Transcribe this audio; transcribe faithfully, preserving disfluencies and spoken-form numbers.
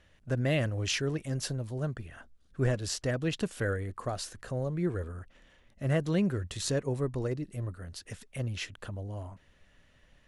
The man was Shirley Ensign of Olympia, who had established a ferry across the Columbia River and had lingered to set over belated immigrants if any should come along.